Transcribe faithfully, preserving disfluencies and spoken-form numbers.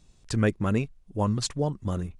To make money, one must want money.